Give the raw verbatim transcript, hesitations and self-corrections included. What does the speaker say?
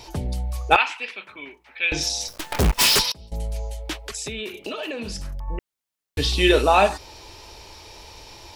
That's difficult because, see, Nottingham's a student life.